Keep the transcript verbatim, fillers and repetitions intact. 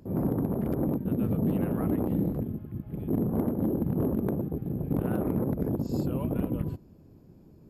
I've never been in running. I'm so out of